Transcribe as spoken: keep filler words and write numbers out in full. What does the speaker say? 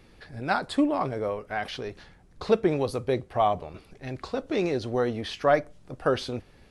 And not too long ago, actually, clipping was a big problem. And clipping is where you strike the person